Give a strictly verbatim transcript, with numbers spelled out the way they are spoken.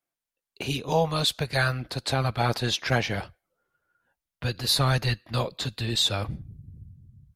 He almost began to tell about his treasure, but decided not to do so.